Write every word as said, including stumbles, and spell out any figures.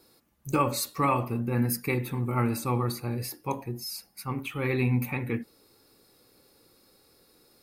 Doves sprouted, then escaped from various oversized pockets, some trailing handkerchiefs.